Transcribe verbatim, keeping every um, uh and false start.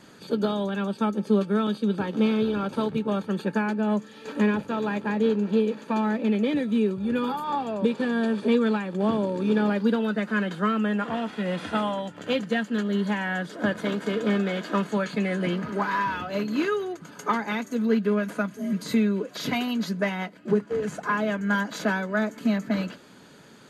ago, and I was talking to a girl, and she was like, man, you know, I told people I was from Chicago, and I felt like I didn't get far in an interview, you know, oh. because they were like, whoa, you know, like, we don't want that kind of drama in the office. So it definitely has a tainted image, unfortunately. Wow. And you are actively doing something to change that with this I Am Not Chiraq campaign.